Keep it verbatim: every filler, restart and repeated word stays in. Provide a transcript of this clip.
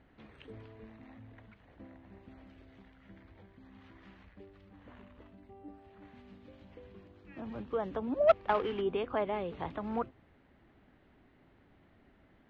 เพื่อนๆต้องมุดเอาอีหลีเด้ค่อยได้ค่ะต้องมุด